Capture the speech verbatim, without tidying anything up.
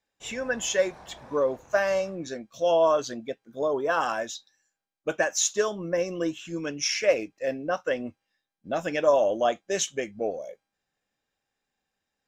human-shaped, grow fangs and claws and get the glowy eyes, but that's still mainly human-shaped and nothing, nothing at all like this big boy.